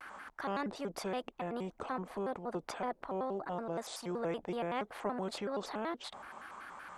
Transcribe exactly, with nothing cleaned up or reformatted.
Can't you take any comfort with a tadpole unless you lay the egg from which you attached?